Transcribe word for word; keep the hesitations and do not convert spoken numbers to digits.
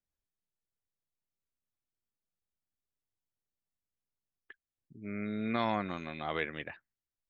No, no, no, no. A ver, mira.